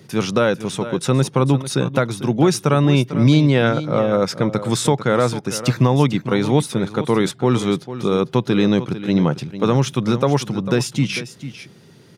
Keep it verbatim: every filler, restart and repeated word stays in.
утверждает высокую ценность продукции, так, с другой стороны, менее, скажем так, высокая развитость технологий производственных, которые использует тот или иной предприниматель. Потому что для того, чтобы достичь